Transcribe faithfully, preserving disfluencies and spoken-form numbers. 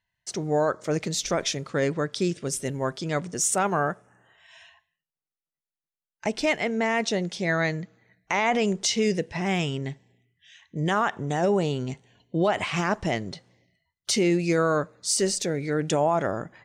to work for the construction crew where Keith was then working over the summer. I can't imagine, Karen, adding to the pain, not knowing what happened to your sister, your daughter,